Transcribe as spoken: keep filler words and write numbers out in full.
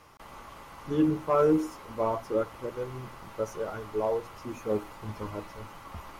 Jedenfalls war zu erkennen, dass er ein blaues T-Shirt drunter hatte.